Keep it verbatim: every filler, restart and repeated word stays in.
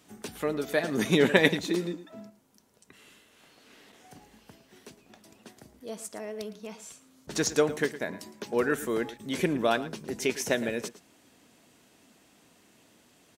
from the family, right, Genie? Yes, darling, yes. Just don't cook then. Order food. You can run. It takes ten minutes.